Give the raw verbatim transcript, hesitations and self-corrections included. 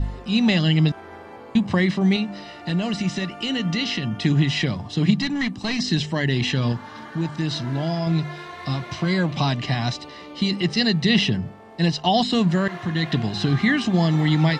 emailing him, you pray for me. And notice he said, in addition to his show. So he didn't replace his Friday show with this long uh, prayer podcast. He, it's in addition, and it's also very predictable. So here's one where you might